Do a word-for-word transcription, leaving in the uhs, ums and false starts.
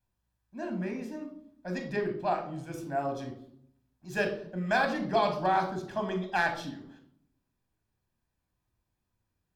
Isn't that amazing? I think David Platt used this analogy. He said, imagine God's wrath is coming at you.